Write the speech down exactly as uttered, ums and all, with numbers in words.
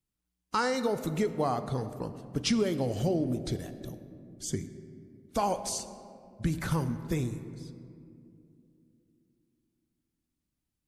I ain't gonna forget where I come from, but you ain't gonna hold me to that though. See, thoughts become things.